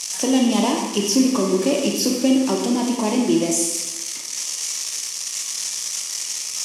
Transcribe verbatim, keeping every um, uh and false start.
Gaztelaniara itzuliko luke itzulpen automatikoaren bidez.